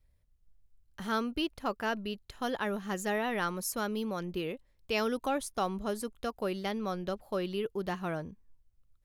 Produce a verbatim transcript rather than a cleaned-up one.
হাম্পিত থকা বিট্ঠল আৰু হাজাৰা ৰামস্বামী মন্দিৰ তেওঁলোকৰ স্তম্ভযুক্ত কল্যাণ মণ্ডপ শৈলীৰ উদাহৰণ।